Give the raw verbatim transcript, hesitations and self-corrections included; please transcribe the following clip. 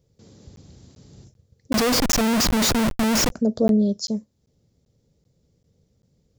десять самых смешных масок на планете